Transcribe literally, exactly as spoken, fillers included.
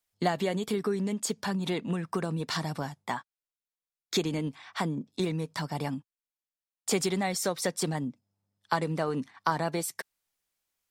라비안이 들고 있는 지팡이를 물끄러미 바라보았다. 길이는 한 일 미터가량. 재질은 알 수 없었지만 아름다운 아라베스크